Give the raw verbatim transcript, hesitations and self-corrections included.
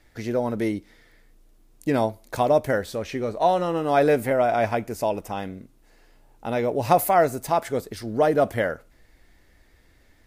because you don't want to be, you know, caught up here. So she goes, oh, no, no, no, I live here. I, I hike this all the time. And I go, well, how far is the top? She goes, it's right up here.